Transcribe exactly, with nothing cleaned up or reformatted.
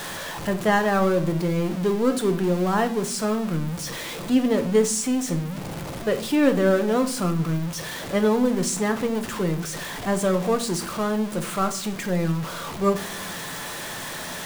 At that hour of the day, the woods would be alive with songbirds, even at this season. But here there are no songbirds, and only the snapping of twigs as our horses climbed the frosty trail.